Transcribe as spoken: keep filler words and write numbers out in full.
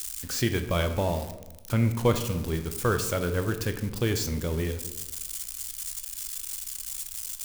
succeeded by a ball, unquestionably the first that had ever taken place in Galieth.